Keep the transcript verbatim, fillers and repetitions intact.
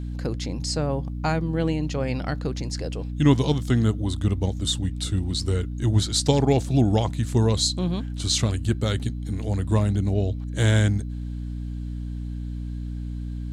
coaching. So I'm really enjoying our coaching schedule. You know, the other thing that was good about this week too was that it was it started off a little rocky for us, mm-hmm. just trying to get back in, in, on a grind and all. And